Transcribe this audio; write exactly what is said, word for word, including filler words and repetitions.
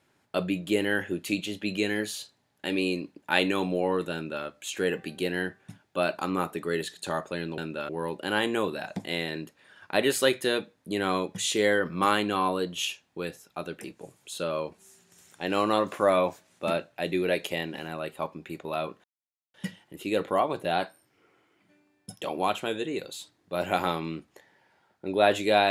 a beginner who teaches beginners. I mean, I know more than the straight up beginner, but I'm not the greatest guitar player in the world, and I know that. And I just like to, you know, share my knowledge with other people. So I know I'm not a pro, but I do what I can, and I like helping people out. And if you got a problem with that, don't watch my videos. But um, I'm glad you guys